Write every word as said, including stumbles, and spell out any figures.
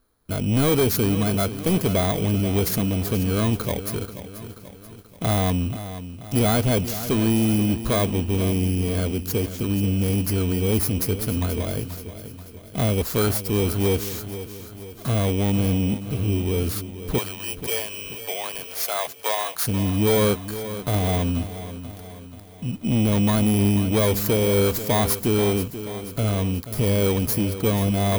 not notice or you might not think about when you're with someone from your own culture. Um, you know, I've had three, probably, I would say three major relationships in my life. Uh, the first was with a woman who was Puerto Rican, born in the South Bronx in New York, um, no money, welfare, foster um, care when she was growing up.